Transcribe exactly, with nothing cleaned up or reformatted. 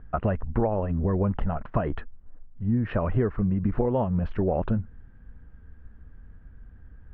not like brawling where one cannot fight. You shall hear from me before long, Mister Walton."